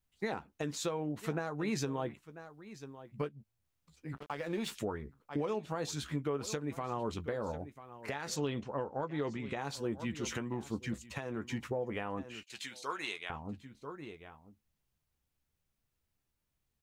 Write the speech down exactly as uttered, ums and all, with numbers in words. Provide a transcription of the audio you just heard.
Yeah. And so for yeah. that reason, like, for that reason, like, but I got news for you. Oil prices can go to seventy-five dollars a barrel. Gasoline or R B O B gasoline futures can move from two ten or two twelve a gallon to two thirty a gallon. two thirty a gallon.